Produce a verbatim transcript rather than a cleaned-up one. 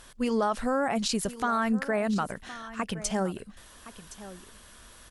We love her, and she's a fine grandmother, I can tell you. I can tell you.